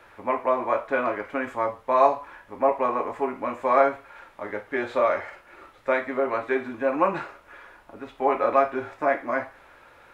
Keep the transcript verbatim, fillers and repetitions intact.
If I multiply that by ten, I get twenty-five bar. If I multiply that by forty point five, I get P S I. So thank you very much, ladies and gentlemen. At this point, I'd like to thank my